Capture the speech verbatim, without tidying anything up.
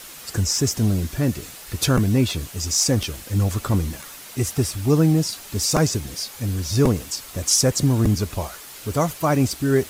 is consistently impending, determination is essential in overcoming them. It's this willingness, decisiveness, and resilience that sets Marines apart. With our fighting spirit